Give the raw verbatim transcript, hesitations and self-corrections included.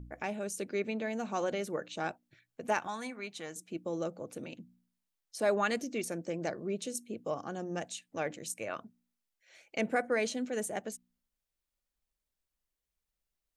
I host a Grieving During the Holidays workshop, but that only reaches people local to me. So I wanted to do something that reaches people on a much larger scale. In preparation for this episode,